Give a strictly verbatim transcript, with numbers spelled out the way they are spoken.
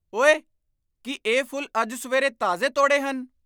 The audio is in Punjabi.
ਓਏ! ਕੀ ਇਹ ਫੁੱਲ ਅੱਜ ਸਵੇਰੇ ਤਾਜ਼ੇ ਤੋੜੇ ਹਨ?